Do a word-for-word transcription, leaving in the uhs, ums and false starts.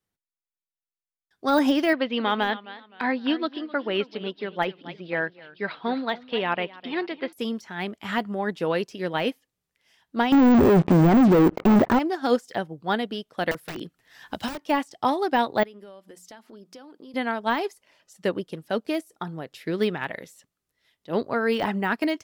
Well, hey there, busy mama. Are you looking for ways to make your life easier, your home less chaotic, and at the same time add more joy to your life? My name is Deanna Yates, and I'm the host of Wanna Be Clutter Free, a podcast all about letting go of the stuff we don't need in our lives so that we can focus on what truly matters. Don't worry, I'm not going to